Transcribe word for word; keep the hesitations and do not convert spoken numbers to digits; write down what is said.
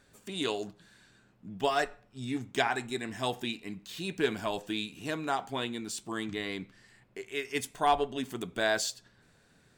field, but you've got to get him healthy and keep him healthy. Him not playing in the spring game, it, it's probably for the best.